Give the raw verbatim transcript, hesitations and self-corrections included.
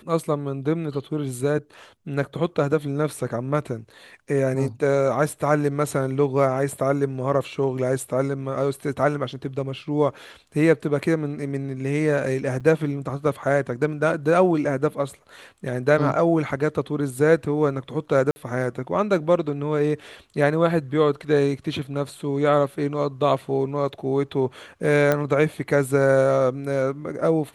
اصلا من ضمن تطوير الذات انك تحط اهداف لنفسك عامه. يعني مم. انت عايز تتعلم مثلا لغه، عايز تتعلم مهاره في شغل، عايز تتعلم عايز تتعلم عشان تبدا مشروع. هي بتبقى كده من من اللي هي الاهداف اللي انت حاططها في حياتك. ده من ده, ده اول الاهداف اصلا. يعني ده مع مم. اول حاجات تطوير الذات، هو انك تحط اهداف في حياتك. وعندك برضو ان هو ايه، يعني واحد بيقعد كده يكتشف نفسه، يعرف ايه نقط ضعفه ونقط قوته. آه، انا ضعيف في كذا، آه، او